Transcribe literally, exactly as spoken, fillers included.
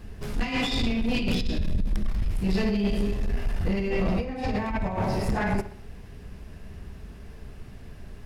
najprzyjemniejszy, jeżeli y, odbiera się raport ze skargi